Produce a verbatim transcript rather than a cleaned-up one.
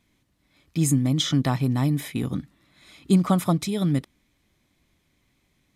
Diesen Menschen da hineinführen, ihn konfrontieren mit